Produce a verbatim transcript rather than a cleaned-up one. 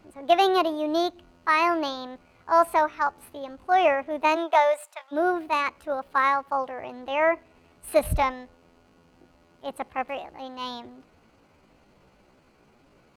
So giving it a unique file name also helps the employer, who then goes to move that to a file folder in their system. It's appropriately named.